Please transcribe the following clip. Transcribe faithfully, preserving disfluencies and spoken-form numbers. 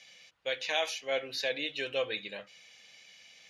و کفش و روسری جدا بگیرم